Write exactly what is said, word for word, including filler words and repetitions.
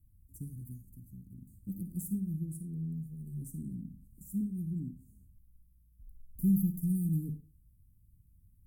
تعرف يا أخت الفاضل، لقد أسمعه صلى الله عليه وسلم، اسمعه كيف كان